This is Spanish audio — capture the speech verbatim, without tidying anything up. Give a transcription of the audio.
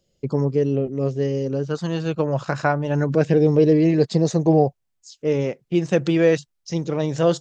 Y como que lo- los de los de Estados Unidos es como, jaja, mira, no puede hacer de un baile bien. Y los chinos son como eh, quince pibes sincronizados